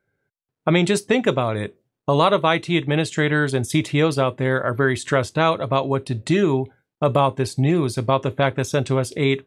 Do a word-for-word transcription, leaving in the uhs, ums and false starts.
I mean, just think about it. A lot of I T administrators and C T Os out there are very stressed out about what to do about this news, about the fact that CentOS eight